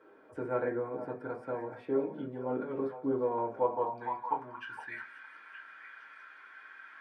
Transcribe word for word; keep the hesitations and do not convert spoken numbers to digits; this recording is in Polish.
Cezarego zatracała się i niemal rozpływała w łagodnej, płynącej